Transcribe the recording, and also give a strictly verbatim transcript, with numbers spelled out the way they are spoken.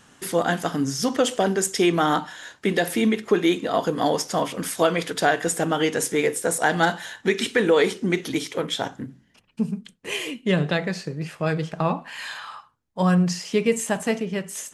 Einfach ein super spannendes Thema. Bin da viel mit Kollegen auch im Austausch und freue mich total, Christa Marie, dass wir jetzt das einmal wirklich beleuchten mit Licht und Schatten. Ja, danke schön. Ich freue mich auch. Und hier geht es tatsächlich jetzt